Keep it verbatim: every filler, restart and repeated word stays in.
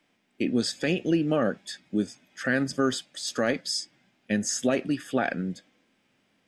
It was faintly marked with transverse stripes and slightly flattened.